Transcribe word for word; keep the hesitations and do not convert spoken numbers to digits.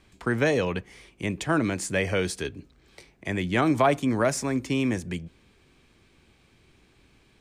prevailed in tournaments they hosted. And the young Viking wrestling team has begun